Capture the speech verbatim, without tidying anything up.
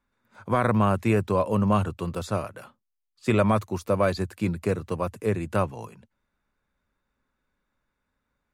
Varmaa tietoa on mahdotonta saada, sillä matkustavaisetkin kertovat eri tavoin.